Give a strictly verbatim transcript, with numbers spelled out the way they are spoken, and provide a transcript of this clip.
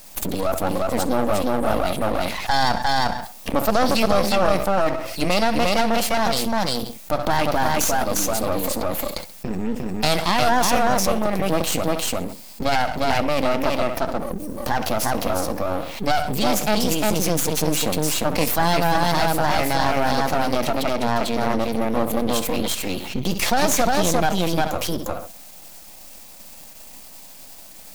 There's no way, no way, there's no way. Uh, but for those of you who are going forward, you may not make that much money, but by God, this is worth it. And I also want to make a prediction that I made a couple of podcasts ago, that these entities, these institutions, okay, fine, high flyer now around the current edge of technology, they're in the remote industry, because of the enough people,